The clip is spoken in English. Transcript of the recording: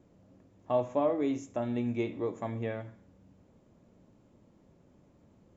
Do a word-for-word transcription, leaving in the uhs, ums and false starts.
how far away is Tanglin Gate Road from here